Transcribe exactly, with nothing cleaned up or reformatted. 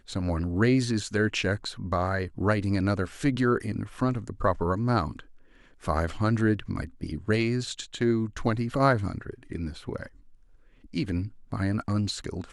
Someone raises their checks by writing another figure in front of the proper amount. five hundred might be raised to twenty-five hundred in this way, even by an unskilled